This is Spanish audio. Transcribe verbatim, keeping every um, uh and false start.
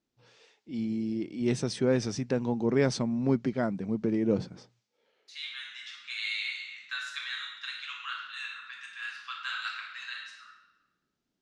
Y, y esas ciudades así tan concurridas son muy picantes, muy peligrosas. Sí, me han dicho que estás caminando tranquilo por las playas, de repente te hace falta la cartera esta.